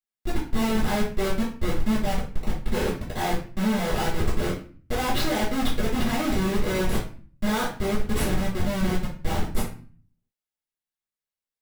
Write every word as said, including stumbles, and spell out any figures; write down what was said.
And I didn't do that because I know, obviously. But actually, I think what behind you is not both the same as the